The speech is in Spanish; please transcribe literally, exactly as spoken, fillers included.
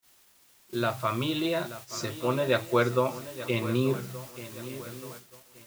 La familia se pone de acuerdo en ir